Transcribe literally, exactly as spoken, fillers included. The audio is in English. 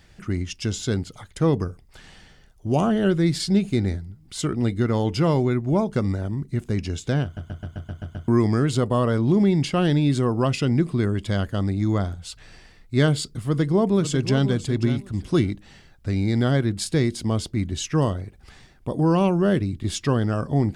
Greece just since October. Why are they sneaking in? Certainly good old Joe would welcome them if they just asked. Rumors about a looming Chinese or Russian nuclear attack on the U S. Yes, for the globalist agenda to be complete, the United States must be destroyed. But we're already destroying our own